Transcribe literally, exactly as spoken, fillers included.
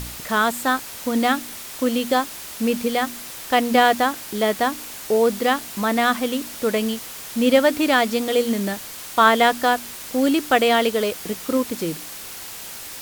ഖാസ, ഹുന, കുലിക, മിഥില, കൻഡാത, ലത, ഓദ്ര, മനാഹലി തുടങ്ങി നിരവധി രാജ്യങ്ങളിൽ നിന്ന് പാലാക്കാർ കൂലിപ്പടയാളികളെ റിക്രൂട്ട് ചെയ്തു.